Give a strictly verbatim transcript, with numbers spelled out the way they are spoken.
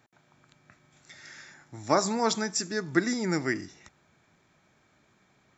возможно тебе блиновый